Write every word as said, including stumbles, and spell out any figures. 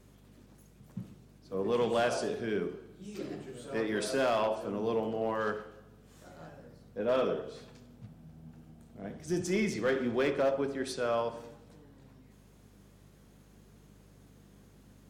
So a little less at who? You. At yourself, and a little more at others. Right? Because it's easy, right? You wake up with yourself.